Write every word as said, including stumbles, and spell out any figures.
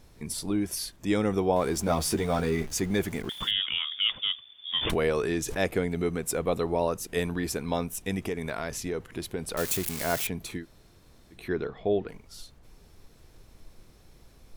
in sleuths. The owner of the wallet is now sitting on a significant whale is echoing the movements of other wallets in recent months, indicating that I C O participants are taking action to secure their holdings.